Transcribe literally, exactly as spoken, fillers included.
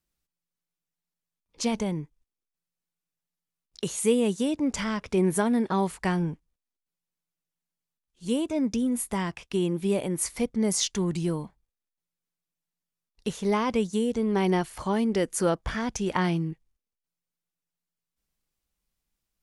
Jedden. Ich sehe jeden Tag den Sonnenaufgang. Jeden Dienstag gehen wir ins Fitnessstudio. Ich lade jeden meiner Freunde zur Party ein.